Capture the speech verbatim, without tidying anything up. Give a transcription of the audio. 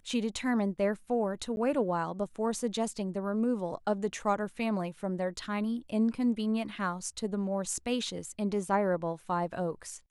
She determined, therefore, to wait a while before suggesting the removal of the Trotter family from their tiny, inconvenient house to the more spacious and desirable Five Oaks.